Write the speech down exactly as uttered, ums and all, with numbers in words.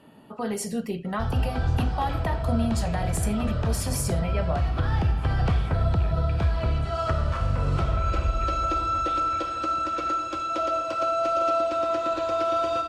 Dopo le sedute ipnotiche, Ippolita comincia a dare segni di possessione diabolica.